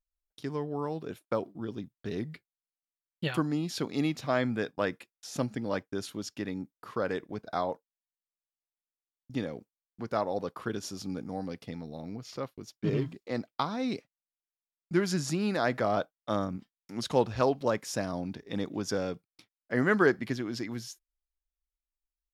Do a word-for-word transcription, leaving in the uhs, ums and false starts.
world. It felt really big yeah. for me. So anytime that like something like this was getting credit without, you know, without all the criticism that normally came along with stuff was big. Mm-hmm. And I, there was a zine I got, um, it was called Held Like Sound. And it was a, I remember it because it was, it was,